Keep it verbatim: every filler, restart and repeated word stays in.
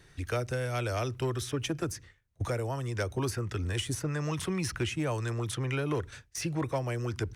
ale altor societăți cu care oamenii de acolo se întâlnesc și sunt nemulțumiți, că și ei au nemulțumirile lor. Sigur că au mai multe